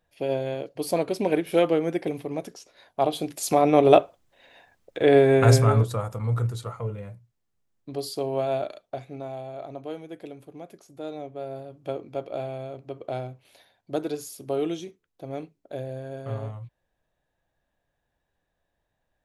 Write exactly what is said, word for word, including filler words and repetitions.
فبص انا قسم غريب شويه، بايوميديكال انفورماتكس. معرفش انت تسمع عنه ولا لا. اسمع عنه أه. بصراحة، طب ممكن تشرحه لي يعني؟ بص هو احنا انا بايوميديكال انفورماتكس ده انا ب... ب... ببقى ببقى بدرس بيولوجي. تمام. أه اه.